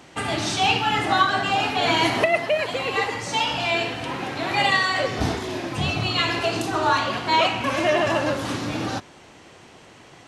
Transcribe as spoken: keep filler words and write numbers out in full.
Shake what his mama gave him. And if he doesn't shake it, you're gonna take me on vacation to Hawaii, okay?